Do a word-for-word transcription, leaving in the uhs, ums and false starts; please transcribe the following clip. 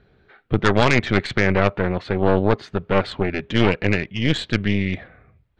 But they're wanting to expand out there, and they'll say, well, what's the best way to do it? And it used to be